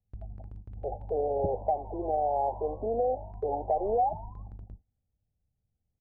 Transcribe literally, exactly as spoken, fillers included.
este, Santino Gentile debutaría.